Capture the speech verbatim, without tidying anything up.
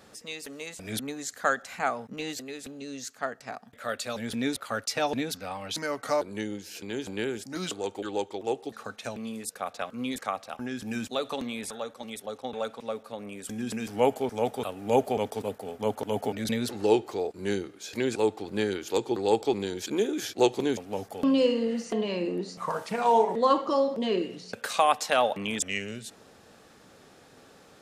News, news, news, news cartel, news, news, news cartel, cartel, news, news, cartel, news dollars, email cop, news, news, news, news, local, local, local, cartel, news, cartel, news, cartel, news, news, local news, local news, local, local, local news, news, news, local, local, uh, local, local, local, local, local news, news, local news, news, local news, local, local news, news, local news, local news, news, cartel, local news, cartel, news, news.